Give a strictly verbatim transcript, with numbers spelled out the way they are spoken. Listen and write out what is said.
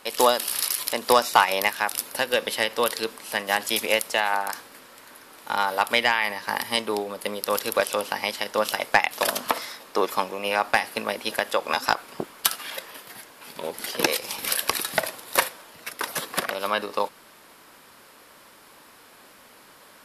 ไอตัวเป็นตัวใสนะครับถ้าเกิดไปใช้ตัวทึบสัญญาณ จี พี เอส จะรับไม่ได้นะคะให้ดูมันจะมีตัวทึบกับตัวใสให้ใช้ตัวใสแปะตรงตูดของตรงนี้ครับแปะขึ้นไปที่กระจกนะครับโอเคเดี๋ยวเรามาดูตัว